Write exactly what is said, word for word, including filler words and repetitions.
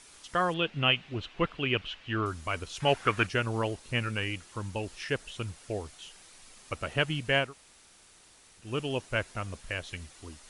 Starlit night was quickly obscured by the smoke of the general cannonade from both ships and forts, but the heavy battery had little effect on the passing fleet.